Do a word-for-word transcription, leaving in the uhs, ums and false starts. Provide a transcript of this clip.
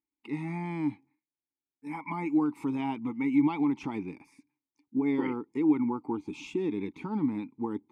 eh, that might work for that, but may, you might want to try this. Where right. it wouldn't work worth a shit at a tournament where